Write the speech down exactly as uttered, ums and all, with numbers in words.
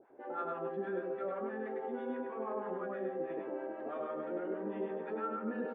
I'm just gonna keep on waiting underneath the